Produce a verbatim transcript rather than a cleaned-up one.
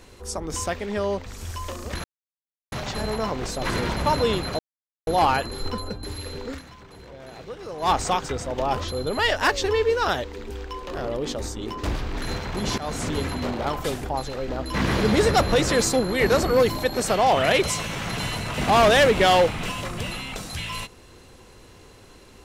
on the second hill. Actually, I don't know how many socks there's. Probably a lot. Yeah, I believe there's a lot of socks in this level, actually. There might... Actually, maybe not. I don't know. We shall see. We shall see indeed. I don't feel like pausing it right now. The music that plays here is so weird. It doesn't really fit this at all, right? Oh, there we go.